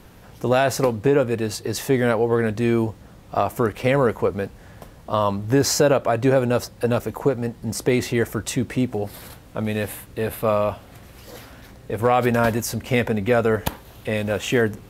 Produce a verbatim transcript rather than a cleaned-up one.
The last little bit of it is, is figuring out what we're going to do uh, for camera equipment. Um, this setup, I do have enough enough equipment and space here for two people. I mean, if if uh, if Robbie and I did some camping together and uh, shared